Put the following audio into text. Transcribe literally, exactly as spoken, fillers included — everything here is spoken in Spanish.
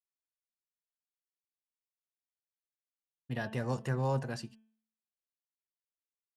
Mira, te hago, te hago otra, así